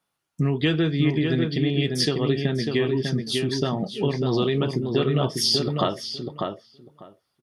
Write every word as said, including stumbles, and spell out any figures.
Nugad ad yili d nekkni i d tiɣri taneggarut n tsuta ur neẓri ma tedder neɣ tesselqaf.